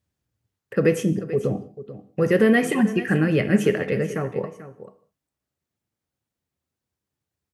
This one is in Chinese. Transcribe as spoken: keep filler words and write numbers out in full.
特别亲子互动。我觉得那象棋可能也能起到这个效果。